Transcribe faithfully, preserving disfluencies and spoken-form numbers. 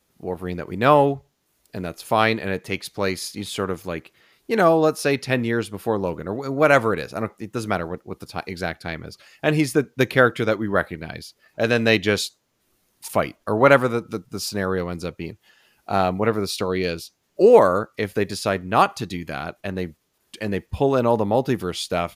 Wolverine that we know, and that's fine. And it takes place, you sort of like, you know, let's say ten years before Logan or whatever it is. I don't, it doesn't matter what, what the t- exact time is. And he's the, the character that we recognize. And then they just fight or whatever the, the, the scenario ends up being, um, whatever the story is. Or if they decide not to do that and they, and they pull in all the multiverse stuff,